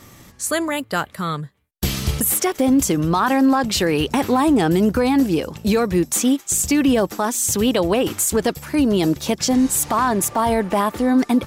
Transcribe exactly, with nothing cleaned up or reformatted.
slim rank dot com. Step into modern luxury at Langham in Grandview. Your boutique Studio Plus suite awaits with a premium kitchen, spa-inspired bathroom, and